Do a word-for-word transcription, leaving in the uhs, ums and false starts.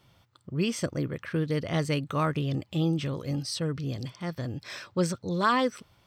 recently recruited as a guardian angel in Serbian heaven, was lithe,